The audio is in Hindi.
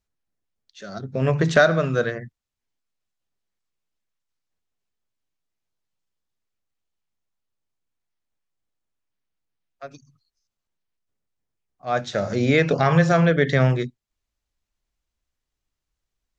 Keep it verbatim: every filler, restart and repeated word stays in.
चार कोनों पे चार बंदर है। अच्छा, ये तो आमने सामने बैठे होंगे।